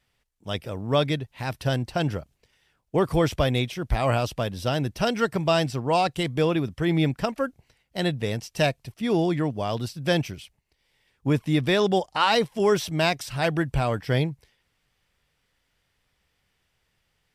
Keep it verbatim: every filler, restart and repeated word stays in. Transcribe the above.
like a rugged half-ton Tundra. Workhorse by nature, powerhouse by design, the Tundra combines the raw capability with premium comfort and advanced tech to fuel your wildest adventures. With the available iForce Max hybrid powertrain,